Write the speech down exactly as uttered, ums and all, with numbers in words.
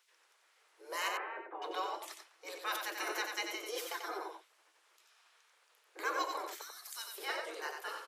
Mais pour d'autres, ils peuvent être interprétés différemment. Le mot confondre vient du latin